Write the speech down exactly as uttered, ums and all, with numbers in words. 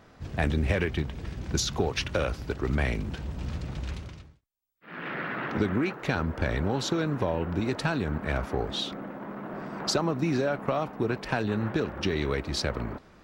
and inherited the scorched earth that remained. The Greek campaign also involved the Italian Air Force. Some of these aircraft were Italian-built Ju eighty-sevens.